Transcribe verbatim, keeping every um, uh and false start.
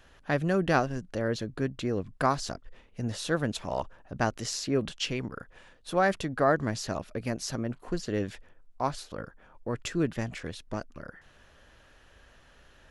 I have no doubt that there is a good deal of gossip in the servants' hall about this sealed chamber, so I have to guard myself against some inquisitive ostler or too adventurous butler.